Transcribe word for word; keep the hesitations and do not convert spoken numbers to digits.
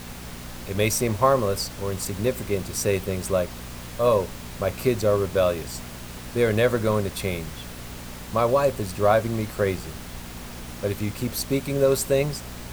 It may seem harmless or insignificant to say things like, "Oh, my kids are rebellious. They are never going to change. My wife is driving me crazy." But if you keep speaking those things,